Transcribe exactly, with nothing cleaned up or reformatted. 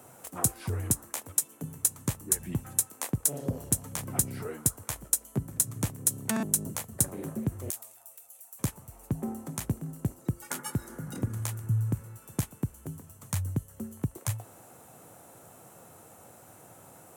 mushroom, repeat, mushroom.